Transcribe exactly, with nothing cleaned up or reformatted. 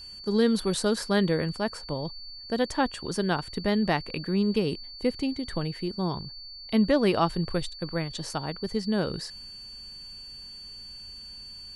The limbs were so slender and flexible that a touch was enough to bend back a green gate fifteen to twenty feet long, and Billy often pushed a branch aside with his nose.